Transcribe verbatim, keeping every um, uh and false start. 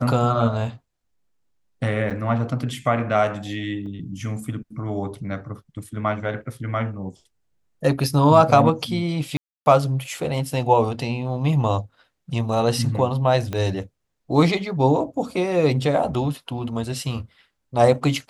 Bacana, tanta, né? é, não haja tanta disparidade de, de um filho para o outro, né? Pro, do filho mais velho para o filho mais novo. É porque senão Então, acaba assim, que fica fases muito diferentes, né? Igual eu tenho uma irmã. Minha irmã, ela é cinco anos uhum, mais velha. Hoje é de boa porque a gente já é adulto e tudo, mas assim, na época de